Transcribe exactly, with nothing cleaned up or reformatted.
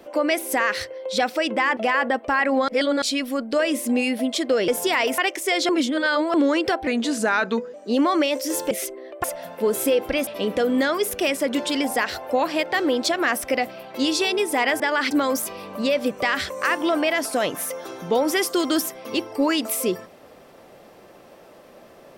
começar, já foi dada para o ano eletivo dois mil e vinte e dois. Especiais para que sejamos não muito aprendizado e momentos especiais. Você precisa, então não esqueça de utilizar corretamente a máscara, higienizar as mãos e evitar aglomerações. Bons estudos e cuide-se!